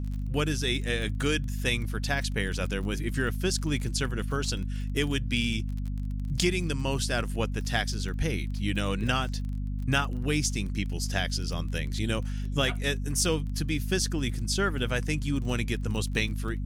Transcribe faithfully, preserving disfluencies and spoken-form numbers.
what is a, a good thing for taxpayers out there. If you're a fiscally conservative person, it would be getting the most out of what the taxes are paid, you know, yes. not not wasting people's taxes on things, you know, like, yeah. and so to be fiscally conservative, I think you would want to get the most bang for